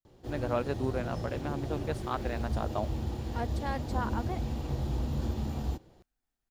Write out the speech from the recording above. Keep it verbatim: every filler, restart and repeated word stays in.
अपने घर वाले से दूर रहना पड़े, मैं हमेशा उनके साथ रहना चाहता हूँ। अच्छा अच्छा, अगर